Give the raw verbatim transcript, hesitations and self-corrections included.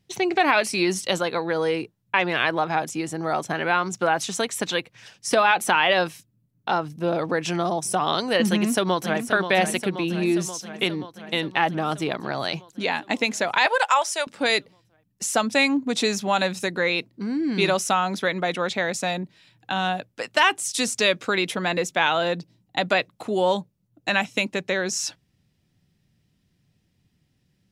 Just think about how it's used as like a really, I mean, I love how it's used in Royal Tenenbaums, but that's just like such like so outside of of the original song that it's mm-hmm. like it's so multi-purpose. Like so it could multi, be used so multi, in, multi, in so ad nauseum, really. Yeah, I think so. I would also put Something, which is one of the great mm. Beatles songs written by George Harrison. Uh, but that's just a pretty tremendous ballad, but cool. And I think that there's